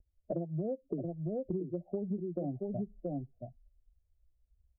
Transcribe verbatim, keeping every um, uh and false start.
Работы, работы, заходит солнце.